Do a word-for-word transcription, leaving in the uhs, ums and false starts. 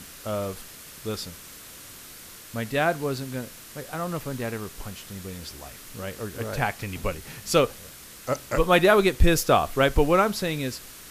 of, listen, my dad wasn't going to, like, I don't know if my dad ever punched anybody in his life, right? Or right. attacked anybody. So, uh, uh, but my dad would get pissed off, right? But what I'm saying is,